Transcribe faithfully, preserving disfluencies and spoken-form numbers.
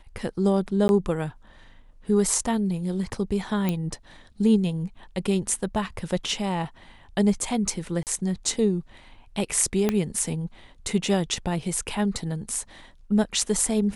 at Lord Loughborough, who was standing a little behind, leaning against the back of a chair, an attentive listener too, experiencing, to judge by his countenance, much the same